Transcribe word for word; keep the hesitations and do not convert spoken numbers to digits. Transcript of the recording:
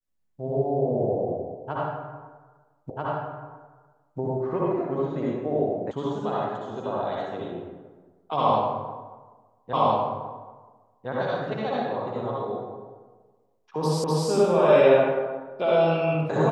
오, 닭, 닭, 뭐 그렇게 볼 수도 있고, 조스바 알죠? 조스바 아이스크림. 어, 약, 약간 그 색깔인 것 같기도 하고. 조스가 약간